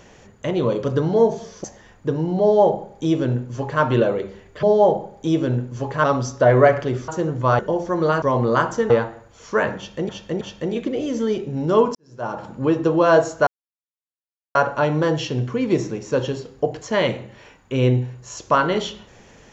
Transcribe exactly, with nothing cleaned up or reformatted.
anyway, but the more the more even vocabulary, more even vocabulary comes directly from Latin or from Latin, from Latin via French, and, and and you can easily notice that with the words that that I mentioned previously, such as obtain in Spanish.